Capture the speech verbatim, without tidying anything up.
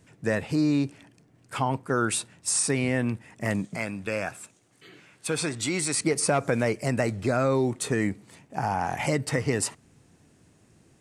that he conquers sin and, and death. So it says Jesus gets up and they, and they go to uh, head to his